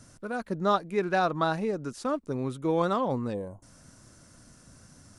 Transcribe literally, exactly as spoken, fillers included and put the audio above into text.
but I could not get it out of my head that something was going on there.